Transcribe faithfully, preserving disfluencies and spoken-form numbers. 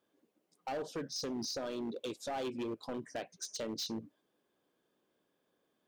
Alfredson signed a five-year contract extension.